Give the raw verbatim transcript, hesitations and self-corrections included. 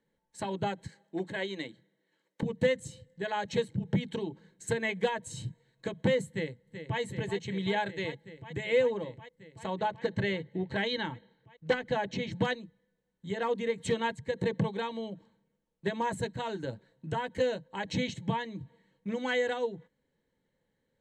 s-au dat Ucrainei. Puteți de la acest pupitru să negați că peste paisprezece miliarde de euro s-au dat către Ucraina, dacă acești bani erau direcționați către programul de masă caldă, dacă acești bani nu mai erau